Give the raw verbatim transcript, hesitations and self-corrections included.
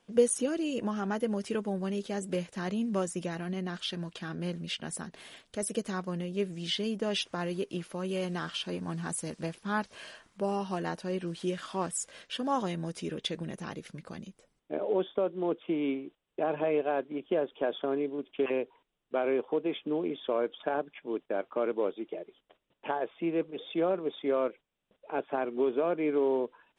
بسیاری محمد موتی رو به عنوان یکی از بهترین بازیگران نقش مکمل میشناسن. کسی که توانایی ویژه‌ای داشت برای ایفای نقش‌های منحصر به فرد با حالت‌های روحی خاص. شما آقای موتی رو چگونه تعریف می‌کنید؟ استاد موتی در حقیقت یکی از کسانی بود که برای خودش نوعی صاحب سبک بود در کار بازیگری. تأثیر بسیار بسیار اثرگذاری رو